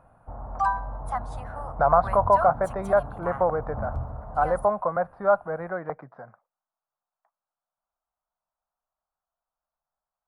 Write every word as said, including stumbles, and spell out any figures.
Damaskoko kafetegiak lepo beteta. Alepon komertzioak berriro irekitzen.